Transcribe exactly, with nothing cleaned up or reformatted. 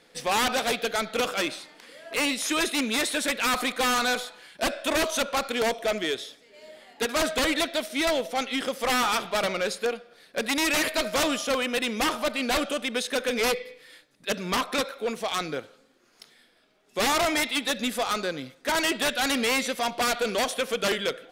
waardigheid te kan terugeis. En soos die meeste Suid-Afrikaners 'n trotse patriot kan wees. Dit was duidelik te veel van u gevra, agbare minister. Indien u regtig wou, sou u met die mag wat u nou tot die beskikking het, dit maklik kon verander. Waarom het u dit nie verander nie? Kan u dit aan die mense van Paternoster verduidelik?